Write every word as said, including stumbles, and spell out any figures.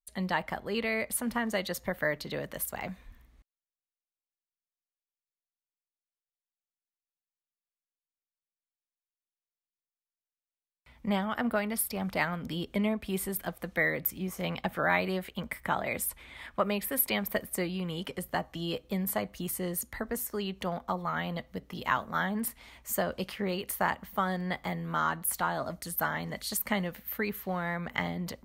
and die cut later. Sometimes I just prefer to do it this way. Now I'm going to stamp down the inner pieces of the birds using a variety of ink colors. What makes this stamp set so unique is that the inside pieces purposefully don't align with the outlines, so it creates that fun and mod style of design that's just kind of free form and